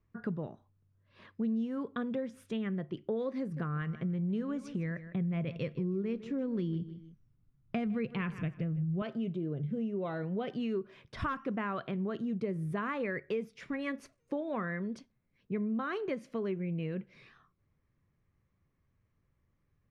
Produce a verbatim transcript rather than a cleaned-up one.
remarkable. When you understand that the old has gone and the new is here, and that it, it literally, every aspect of what you do and who you are and what you talk about and what you desire is transformed, your mind is fully renewed.